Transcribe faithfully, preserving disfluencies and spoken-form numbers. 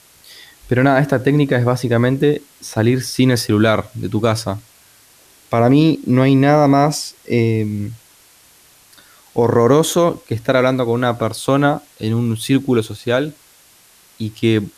Pero nada, esta técnica es básicamente salir sin el celular de tu casa. Para mí no hay nada más eh, horroroso que estar hablando con una persona en un círculo social y que